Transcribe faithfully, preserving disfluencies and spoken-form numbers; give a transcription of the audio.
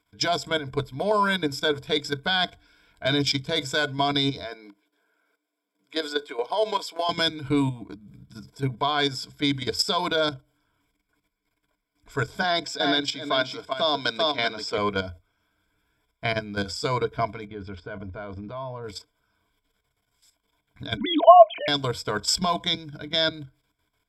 adjustment and puts more in instead of takes it back. And then she takes that money and gives it to a homeless woman who, who buys Phoebe a soda for thanks. And then she and finds then she a finds thumb in the can of soda. And the soda company gives her seven thousand dollars. And Chandler starts smoking again.